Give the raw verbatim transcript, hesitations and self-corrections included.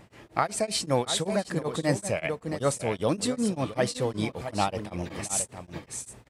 愛西市の小学ろくねん生およそよんじゅうにんを対象に行われたものです。